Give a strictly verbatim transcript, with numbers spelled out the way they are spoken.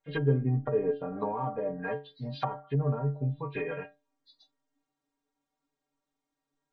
Se dell'impresa non ha Bennett, infatti non ha alcun potere.